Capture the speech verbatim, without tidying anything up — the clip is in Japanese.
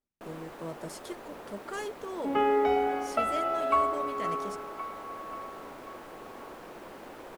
というと、私結構都会と自然の融合みたいな景色